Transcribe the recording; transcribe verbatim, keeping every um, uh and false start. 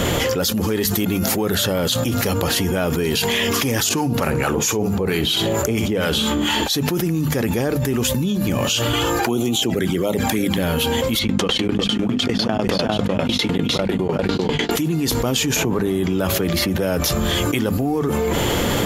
Las mujeres tienen fuerzas y capacidades que asombran a los hombres. Ellas se pueden encargar de los niños, pueden sobrellevar penas y situaciones muy pesadas y sin embargo tienen espacio sobre la felicidad, el amor